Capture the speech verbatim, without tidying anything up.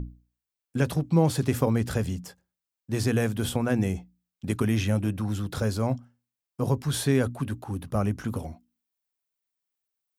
L'attroupement s'était formé très vite. Des élèves de son année, des collégiens de douze ou treize ans, repoussés à coups de coude par les plus grands.